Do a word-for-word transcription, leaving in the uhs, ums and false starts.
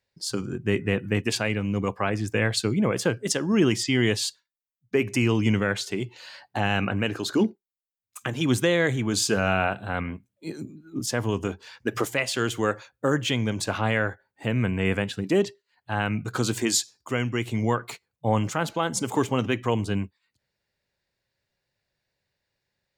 So they, they they decide on Nobel Prizes there. So, you know, it's a it's a really serious, big deal university um, and medical school. And he was there. He was uh, um, several of the, the professors were urging them to hire him, and they eventually did um, because of his groundbreaking work on transplants. And of course, one of the big problems in